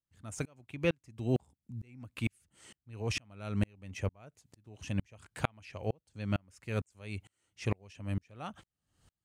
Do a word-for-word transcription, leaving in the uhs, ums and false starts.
נכנס. אגב, הוא קיבל תדרוך די מקיף מראש המל"ל מאיר בן שבת, תדרוך שנמשך כמה שעות, ומהמזכיר הצבאי של ראש הממשלה.